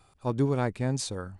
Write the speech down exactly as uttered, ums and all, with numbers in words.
I'll do what I can, sir.